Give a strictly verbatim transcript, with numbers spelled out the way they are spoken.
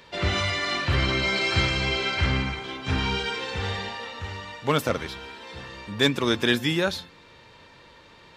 Buenas tardes. Dentro de tres días